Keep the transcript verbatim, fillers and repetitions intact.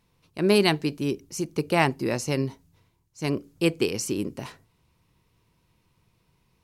Ja meidän piti sitten kääntyä sen, sen eteen siitä.